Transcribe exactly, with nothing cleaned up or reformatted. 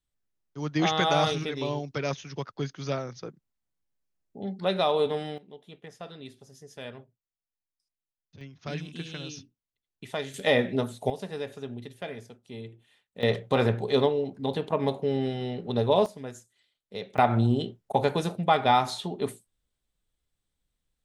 Eu odeio os Ah, pedaços de limão, entendi. um pedaço de qualquer coisa que usar, sabe? Hum, legal, eu não, não tinha pensado nisso, pra ser sincero. Sim, faz muita diferença. E, e, e faz. dif- É, não, com certeza deve fazer muita diferença, porque, é, por exemplo, eu não, não tenho problema com o negócio, mas é, para mim, qualquer coisa com bagaço, eu